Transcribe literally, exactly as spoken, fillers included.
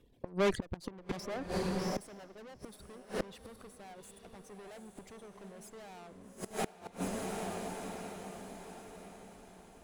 on voit que la personne ne pense pas. Ça m'a vraiment construit. Et je pense que ça, à partir de là, beaucoup de choses ont commencé à...